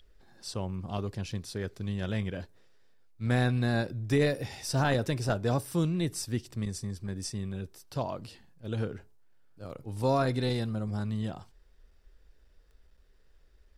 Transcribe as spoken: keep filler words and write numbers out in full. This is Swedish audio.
som ja, då kanske inte så jättenya längre. Men det, så här, jag tänker så här, det har funnits viktminskningsmediciner ett tag, eller hur? Det har det. Och vad är grejen med de här nya?